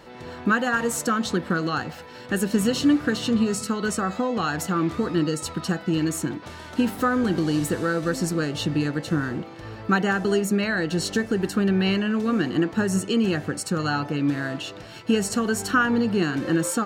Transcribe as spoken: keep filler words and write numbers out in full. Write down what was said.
My dad is staunchly pro-life. As a physician and Christian, he has told us our whole lives how important it is to protect the innocent. He firmly believes that Roe versus Wade should be overturned. My dad believes marriage is strictly between a man and a woman and opposes any efforts to allow gay marriage. He has told us time and again, an assault